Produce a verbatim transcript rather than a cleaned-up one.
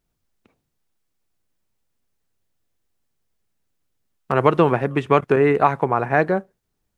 انا برضو ما بحبش برضو ايه احكم على حاجه